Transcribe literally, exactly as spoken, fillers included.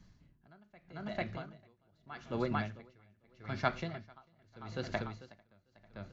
Another factor is that employment growth was much lower in manufacturing, construction and services sector.